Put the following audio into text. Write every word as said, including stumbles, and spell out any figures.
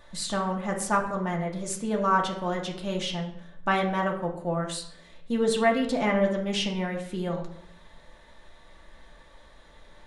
Stone had supplemented his theological education by a medical course, he was ready to enter the missionary field.